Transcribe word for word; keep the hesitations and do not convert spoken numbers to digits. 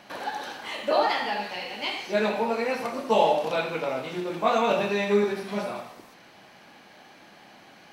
どうなんだみたいなね。いやでもこれだけねサクッと答えてくれたら二重取りまだまだ全然余裕でつきました。